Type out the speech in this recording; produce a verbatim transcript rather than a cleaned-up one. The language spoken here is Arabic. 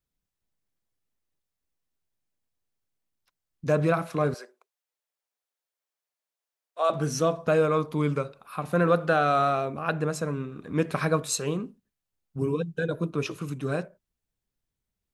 ده بيلعب في لايبزيج. اه بالظبط، ايوه الواد الطويل ده حرفيا، الواد ده معدي مثلا متر حاجه و90. والواد ده انا كنت بشوف له فيديوهات.